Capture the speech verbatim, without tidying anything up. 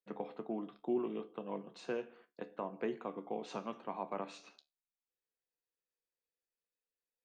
kohta kuuldud kuulujutt on olnud see, et ta on Peikaga koos ainult raha pärast.